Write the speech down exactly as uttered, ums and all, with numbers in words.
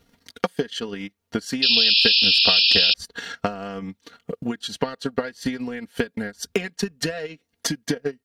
officially the Sea and Land Fitness Podcast, um, which is sponsored by Sea and Land Fitness. And today, today,